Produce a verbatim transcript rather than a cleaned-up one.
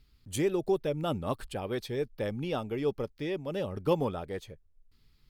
જે લોકો તેમના નખ ચાવે છે તેમની આંગળીઓ પ્રત્યે મને અણગમો લાગે છે.